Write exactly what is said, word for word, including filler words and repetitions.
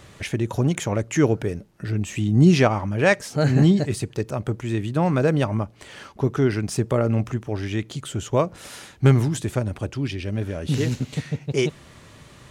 Je fais des chroniques sur l'actu européenne. Je ne suis ni Gérard Majax, ni, et c'est peut-être un peu plus évident, Madame Irma. Quoique je ne sais pas là non plus pour juger qui que ce soit. Même vous, Stéphane, après tout, j'ai jamais vérifié. Et